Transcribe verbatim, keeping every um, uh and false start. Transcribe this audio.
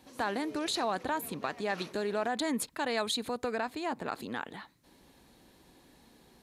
Talentul și-au atras simpatia victorilor agenți, care i-au și fotografiat la final.